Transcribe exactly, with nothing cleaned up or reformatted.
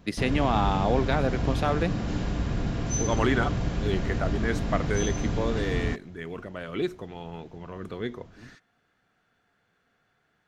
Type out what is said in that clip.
diseño a Olga de responsable. Olga Molina, eh, que también es parte del equipo de, de WordCamp Valladolid, como, como Roberto Beco.